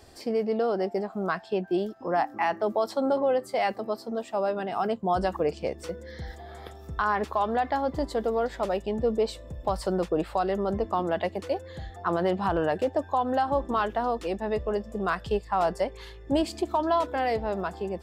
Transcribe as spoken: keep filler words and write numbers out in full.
ছিঁড়ে দিল, ওদেরকে যখন মাখিয়ে দিই ওরা এত পছন্দ করেছে, এত পছন্দ, সবাই মানে অনেক মজা করে খেয়েছে। আর কমলাটা হচ্ছে ছোট বড় সবাই কিন্তু বেশ পছন্দ করি, ফলের মধ্যে কমলাটা খেতে আমাদের ভালো লাগে। তো কমলা হোক মালটা হোক এভাবে করে যদি মাখিয়ে খাওয়া যায়, মিষ্টি কমলাও আপনারা এভাবে মাখিয়ে খেতে